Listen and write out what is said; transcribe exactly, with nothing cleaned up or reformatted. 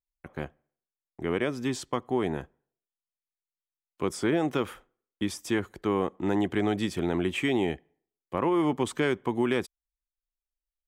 Говорят, здесь спокойно. Пациентов из тех, кто на непринудительном лечении, порой выпускают погулять.